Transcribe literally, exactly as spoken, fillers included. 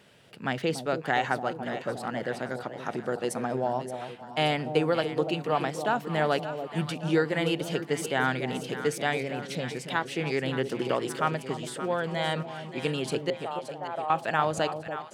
my Facebook, I have like no posts on it. There's like a couple happy birthdays on my wall, and they were like looking through all my stuff, and they're like, you do, you're gonna need to take this down, you're gonna need to take this down, you're gonna need to change this caption, you're gonna need to delete all these comments because you swore in them, you're gonna need to take this off. And I was like,